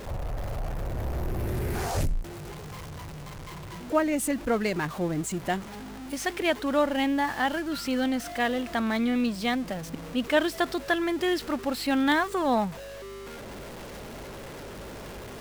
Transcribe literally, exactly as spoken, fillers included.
¿Cuál es el problema, jovencita? Esa criatura horrenda ha reducido en escala el tamaño de mis llantas. Mi carro está totalmente desproporcionado.